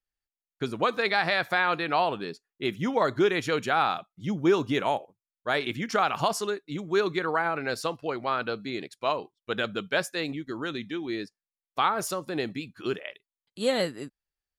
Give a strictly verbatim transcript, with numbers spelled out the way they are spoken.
Because the one thing I have found in all of this, if you are good at your job, you will get on, right? If you try to hustle it, you will get around and at some point wind up being exposed. But the, the best thing you can really do is find something and be good at it. Yeah.